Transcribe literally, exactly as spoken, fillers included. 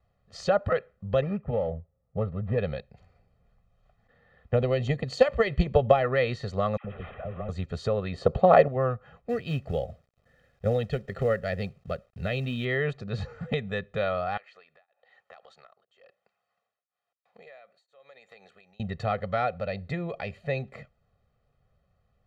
separate but equal was legitimate. In other words, you could separate people by race as long as, as long as the facilities supplied were, were equal. It only took the court, I think, but ninety years to decide that uh, actually that, that was not legit. We have so many things we need to talk about, but I do, I think,